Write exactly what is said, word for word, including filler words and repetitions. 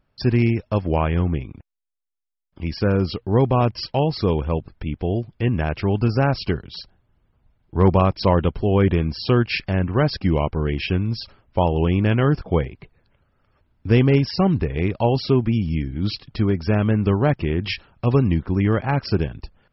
University of Wyoming. He says robots also help people in natural disasters. Robots are deployed in search and rescue operations following an earthquake. They may someday also be used to examine the wreckage of a nuclear accident